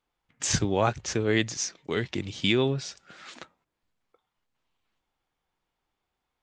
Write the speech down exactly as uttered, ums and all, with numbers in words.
To walk towards work in heels?